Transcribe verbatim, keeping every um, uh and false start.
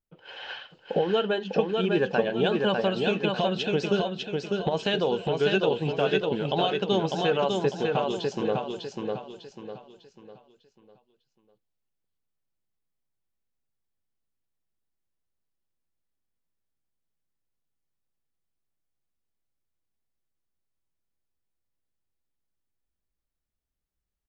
Onlar bence çok Onlar iyi bir detay yani. Yan tarafları sürekli kablo çıkması, çıkması masaya da olsun, göze de olsun hitap etmiyor. Ama arkada olması seni rahatsız etmiyor kablo açısından.